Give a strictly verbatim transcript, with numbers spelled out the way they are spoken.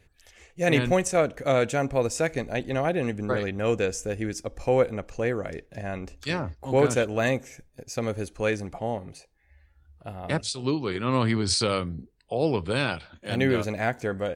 Yeah, and, and he points out uh, John Paul the Second. I, you know, I didn't even right. really know this, that he was a poet and a playwright, and yeah. quotes oh, at length some of his plays and poems. Um, Absolutely. No, no, he was um, all of that. And, I knew he was uh, an actor, but